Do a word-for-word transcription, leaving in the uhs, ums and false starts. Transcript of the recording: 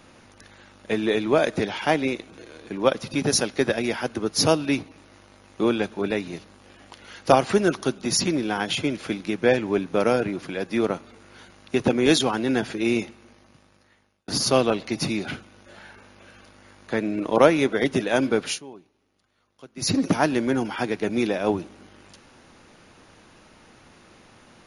الوقت الحالي الوقت تيجي تسأل كده اي حد بتصلي يقول لك قليل. تعرفين القديسين اللي عايشين في الجبال والبراري وفي الأديرة يتميزوا عننا في ايه؟ الصلاة الكتير. كان من قريب عيد الأنبا بشوي، قديسين اتعلم منهم حاجة جميلة قوي.